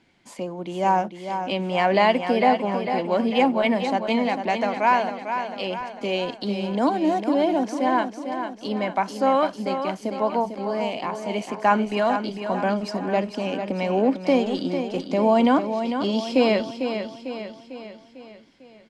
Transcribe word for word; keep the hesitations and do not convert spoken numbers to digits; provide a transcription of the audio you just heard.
seguridad en mi hablar, que era como que vos dirías, bueno, ya tiene la plata ahorrada, este, y no, nada que ver, o sea, y me pasó de que hace poco pude hacer ese cambio y comprar un celular que, que me guste y que esté bueno, y dije,